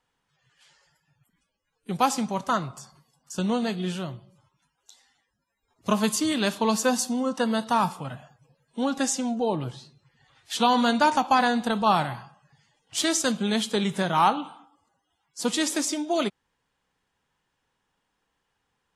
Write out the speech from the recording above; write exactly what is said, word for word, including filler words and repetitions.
E un pas important, să nu-l neglijăm. Profețiile folosesc multe metafore, multe simboluri. Și la un moment dat apare întrebarea, ce se împlinește literal sau ce este simbolic?